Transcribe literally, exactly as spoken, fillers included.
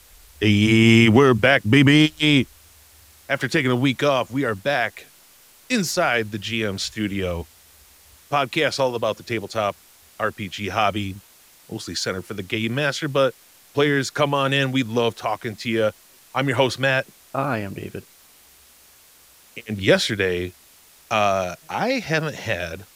Hey, we're back, baby. After taking a week off, we are back inside the G M studio. Podcast all about the tabletop R P G hobby, mostly centered for the game master, but players, come on in. We love talking to you. I'm your host, Matt. I am David. And yesterday, uh, I haven't had